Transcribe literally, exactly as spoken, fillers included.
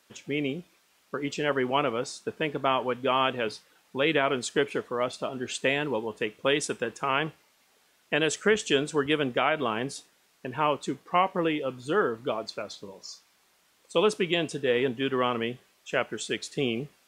meaning for each and every one of us to think about what God has laid out in Scripture for us to understand what will take place at that time. And as Christians, we're given guidelines on how to properly observe God's festivals. So let's begin today in Deuteronomy chapter sixteen.